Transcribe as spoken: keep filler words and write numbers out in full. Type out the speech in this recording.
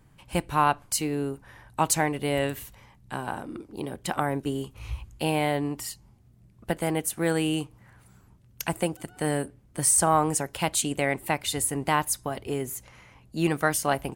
hip hop to alternative, um, you know, to R and B. And, but then it's really, I think that the, the songs are catchy, they're infectious, and that's what is universal, I think,